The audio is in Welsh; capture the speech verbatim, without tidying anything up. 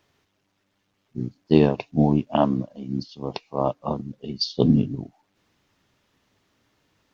I ddeall mwy am ein sefyllfa yn eu synnu nhw